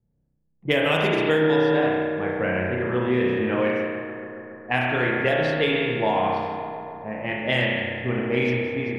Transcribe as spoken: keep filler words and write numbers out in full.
Yeah, no, I think it's very well said, my friend. I think it really is. You know, it's after a devastating loss a and end to an amazing season